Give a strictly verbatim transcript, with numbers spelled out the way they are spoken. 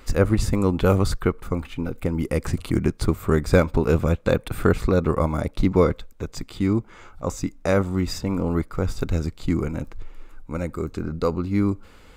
every single JavaScript function that can be executed. So for example, if I type the first letter on my keyboard, that's a Q, I'll see every single request that has a Q in it. When I go to the W,